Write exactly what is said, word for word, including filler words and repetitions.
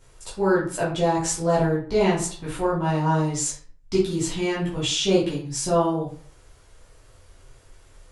Words of Jack's letter danced before my eyes. Dickie's hand was shaking so.